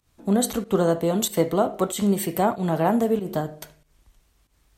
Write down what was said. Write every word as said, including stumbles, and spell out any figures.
Una estructura de peons feble pot significar una gran debilitat.